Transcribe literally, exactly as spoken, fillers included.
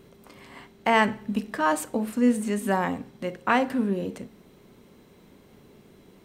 And because of this design that I created,